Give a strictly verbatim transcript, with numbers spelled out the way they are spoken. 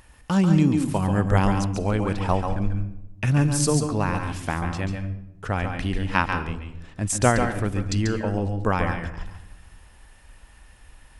I knew Farmer Brown's boy would help him, and I'm so glad I found him," cried Peter happily, and started for the dear old briar patch.